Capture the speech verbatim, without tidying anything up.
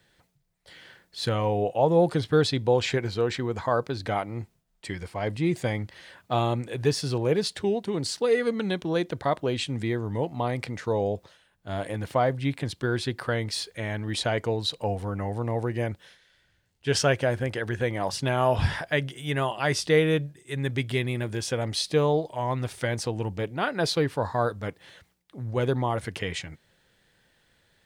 So all the old conspiracy bullshit associated with HAARP has gotten to the five G thing. Um, this is the latest tool to enslave and manipulate the population via remote mind control. Uh, and the five G conspiracy cranks and recycles over and over and over again, just like I think everything else. Now, I, you know, I stated in the beginning of this that I'm still on the fence a little bit, not necessarily for HAARP, but weather modification.